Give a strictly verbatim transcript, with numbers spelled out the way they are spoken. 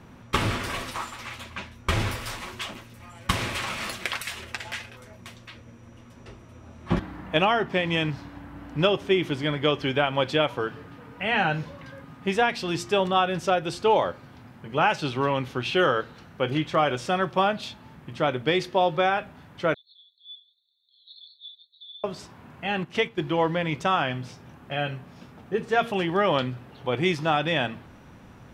In our opinion, no thief is going to go through that much effort, and he's actually still not inside the store. The glass is ruined for sure, but he tried a center punch, he tried a baseball bat, tried and kicked the door many times, and it's definitely ruined, but he's not in.